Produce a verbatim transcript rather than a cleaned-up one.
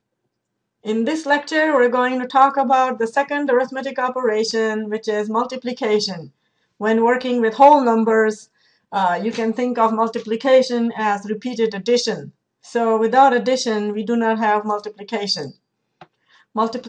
In this lecture, we're going to talk about the second arithmetic operation, which is multiplication. When working with whole numbers, uh, you can think of multiplication as repeated addition. So without addition, we do not have multiplication. Multipl